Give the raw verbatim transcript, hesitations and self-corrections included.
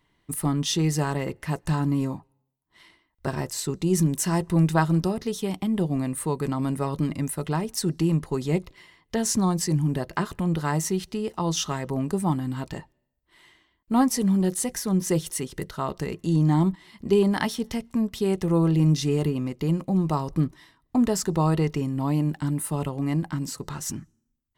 von Cesare Cattaneo. Bereits zu diesem Zeitpunkt waren deutliche Änderungen vorgenommen worden im Vergleich zu dem Projekt, das neunzehnhundertachtunddreißig die Ausschreibung gewonnen hatte. neunzehnhundertsechsundsechzig betraute I N A M den Architekten Pietro Lingeri mit den Umbauten, um das Gebäude den neuen Anforderungen anzupassen.